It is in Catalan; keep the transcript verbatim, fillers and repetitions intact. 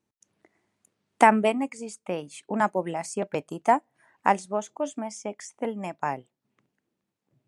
També n'existeix una població petita als boscos més secs del Nepal.